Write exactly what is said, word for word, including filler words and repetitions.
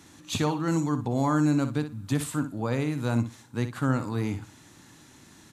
children were born in a bit different way than they currently